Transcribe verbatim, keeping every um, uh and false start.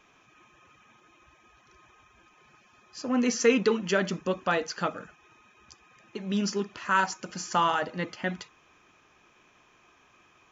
So when they say don't judge a book by its cover, it means look past the facade and attempt